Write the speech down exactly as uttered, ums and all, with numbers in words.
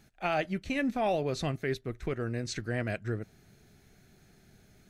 Uh, you can follow us on Facebook, Twitter, and Instagram at Driven.